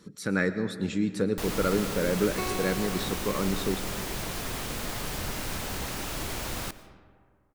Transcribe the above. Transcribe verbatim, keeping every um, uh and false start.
Teď se najednou snižují ceny potravin, které byly extrémně vysoko a oni jsou